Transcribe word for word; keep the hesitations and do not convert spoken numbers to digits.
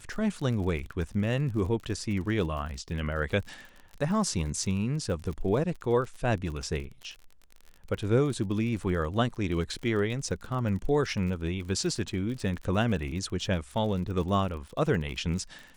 trifling weight with men who hope to see realized in America the halcyon scenes of the poetic or fabulous age. But to those who believe we are likely to experience a common portion of the vicissitudes and calamities which have fallen to the lot of other nations,